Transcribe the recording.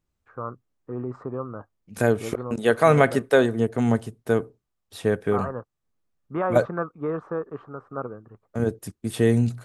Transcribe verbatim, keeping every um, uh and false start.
Şu an öyle hissediyorum da. Tabii şu Yazın an yakın ortasında falan. vakitte yakın vakitte şey yapıyorum. Aynen. Bir ay Ben, içinde gelirse ışınlasınlar beni direkt. evet, bir şeyin